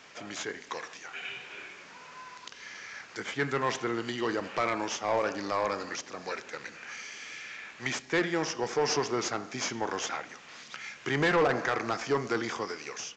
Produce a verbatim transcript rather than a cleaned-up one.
y misericordia. Defiéndenos del enemigo y ampáranos ahora y en la hora de nuestra muerte. Amén. Misterios gozosos del Santísimo Rosario. Primero, la encarnación del Hijo de Dios.